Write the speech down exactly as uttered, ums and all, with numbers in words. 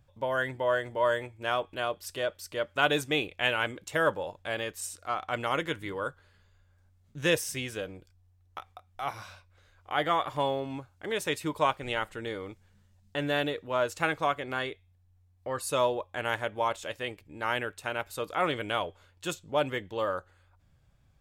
boring, boring, boring. Nope, nope, skip, skip. That is me, and I'm terrible, and it's uh, I'm not a good viewer. This season, uh, uh, I got home, I'm going to say two o'clock in the afternoon, and then it was ten o'clock at night or so, and I had watched, I think, nine or ten episodes. I don't even know. Just one big blur.